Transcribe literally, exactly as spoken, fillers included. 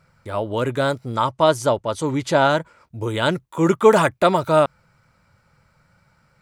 ह्या वर्गांत नापास जावपाचो विचार भंयान कडकड हाडटा म्हाका.